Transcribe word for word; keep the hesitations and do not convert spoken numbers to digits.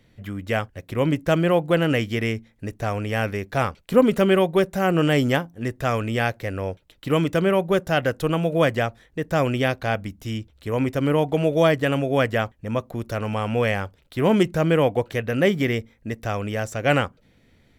Juja na kilomita mirongo ĩna na igĩrĩ nĩ tauni ya Thika. Kilomita mirongo ĩtano na inya nĩ tauni ya Keno. Kilomita mirongo ĩtandatũ na mũgwanja nĩ tauni ya Kabiti. Kilomita mirongo mũgwanja na mũgwanja nĩ makutano ma Mwea. Kilomita mirongo kenda na igĩrĩ nĩ tauni ya Sagana.